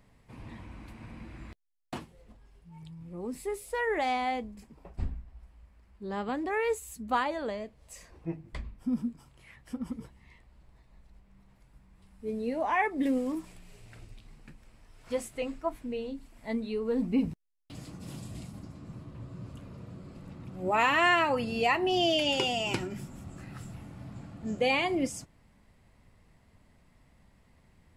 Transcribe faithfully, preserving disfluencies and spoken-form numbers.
Roses are red. Lavender is violet. When you are blue, just think of me and you will be blue. Wow, yummy! And then we